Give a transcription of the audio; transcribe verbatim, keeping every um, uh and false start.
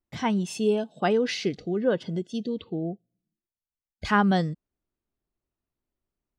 看一些怀有使徒热忱的基督徒，他们